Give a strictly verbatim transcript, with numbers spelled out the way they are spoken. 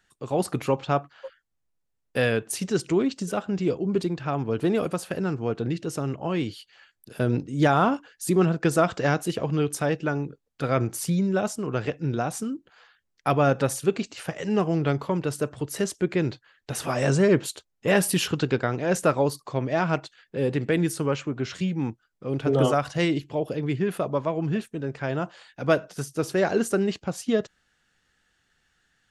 rausgedroppt habt, äh, zieht es durch, die Sachen, die ihr unbedingt haben wollt. Wenn ihr etwas verändern wollt, dann liegt es an euch. Ähm, ja, Simon hat gesagt, er hat sich auch eine Zeit lang dran ziehen lassen oder retten lassen, aber dass wirklich die Veränderung dann kommt, dass der Prozess beginnt, das war er selbst. Er ist die Schritte gegangen, er ist da rausgekommen, er hat äh, dem Benny zum Beispiel geschrieben und hat genau. gesagt, hey, ich brauche irgendwie Hilfe, aber warum hilft mir denn keiner? Aber das, das wäre ja alles dann nicht passiert,